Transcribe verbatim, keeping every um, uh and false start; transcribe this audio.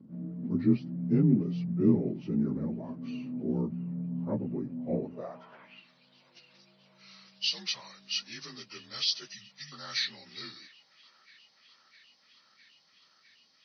or just endless bills in your mailbox, or probably all of that. Sometimes even the domestic and international news